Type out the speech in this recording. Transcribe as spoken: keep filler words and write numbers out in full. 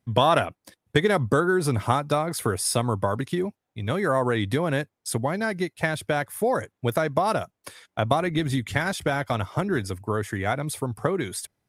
Bada, picking up burgers and hot dogs for a summer barbecue? You know you're already doing it, so why not get cash back for it with Ibotta? Ibotta gives you cash back on hundreds of grocery items from produce,